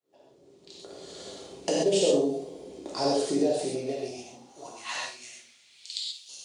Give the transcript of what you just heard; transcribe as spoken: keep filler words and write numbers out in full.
البشر على اختلاف مللهم ونحالهم